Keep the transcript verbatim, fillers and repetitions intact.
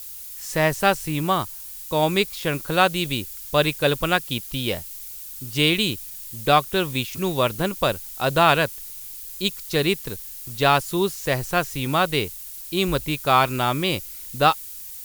सहसा सिम्हा कामिक श्रृंखला दी बी परिकल्पना कीती ऐ, जेह्‌ड़ी डाक्टर विष्णुवर्धन पर अधारत इक चरित्र जासूस सहसा सिम्हा दे हिम्मती कारनामें दा